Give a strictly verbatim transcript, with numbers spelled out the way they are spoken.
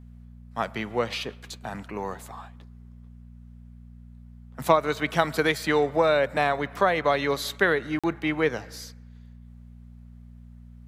might be worshipped and glorified. And Father, as we come to this, your word now, we pray by your Spirit you would be with us.